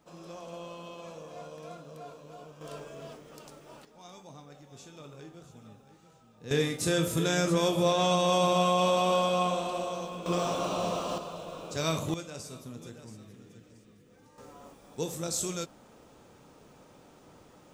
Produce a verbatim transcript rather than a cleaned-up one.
با هم اگه بشه لالایی بخونید. ای طفل ربا چقدر خوبه دستاتون رو تکون میدید. گفت رسول